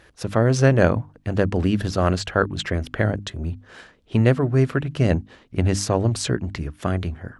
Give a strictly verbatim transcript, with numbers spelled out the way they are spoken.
So far as I know, and I believe his honest heart was transparent to me, he never wavered again in his solemn certainty of finding her.